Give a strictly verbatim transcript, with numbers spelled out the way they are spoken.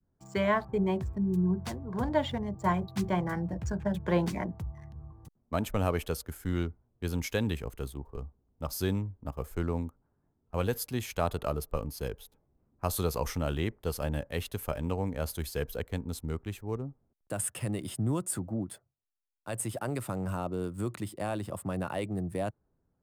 sehr, die nächsten Minuten wunderschöne Zeit miteinander zu verbringen. Manchmal habe ich das Gefühl, wir sind ständig auf der Suche. Nach Sinn, nach Erfüllung. Aber letztlich startet alles bei uns selbst. Hast du das auch schon erlebt, dass eine echte Veränderung erst durch Selbsterkenntnis möglich wurde? Das kenne ich nur zu gut. Als ich angefangen habe, wirklich ehrlich auf meine eigenen Werte